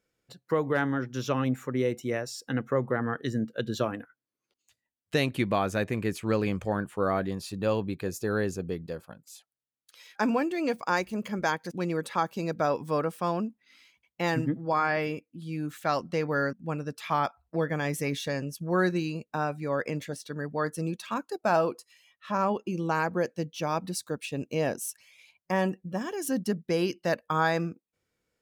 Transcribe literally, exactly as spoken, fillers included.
programmers designed for the A T S, and a programmer isn't a designer. Thank you, Boz. I think it's really important for our audience to know because there is a big difference. I'm wondering if I can come back to when you were talking about Vodafone and mm-hmm. why you felt they were one of the top organizations worthy of your interest and rewards. And you talked about how elaborate the job description is. And that is a debate that I'm